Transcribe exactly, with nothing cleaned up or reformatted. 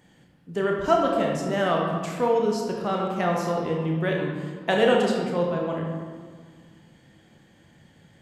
The Republicans now control this, the Common Council in New Britain, and they don't just control it by one or